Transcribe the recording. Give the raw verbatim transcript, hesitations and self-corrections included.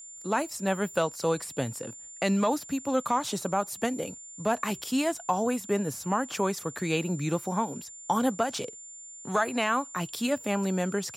Life's never felt so expensive, and most people are cautious about spending. But IKEA's always been the smart choice for creating beautiful homes on a budget. Right now, IKEA family members